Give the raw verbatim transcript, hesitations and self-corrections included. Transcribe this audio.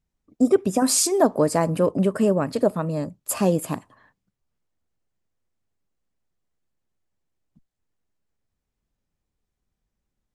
一个比较新的国家，你就你就可以往这个方面猜一猜。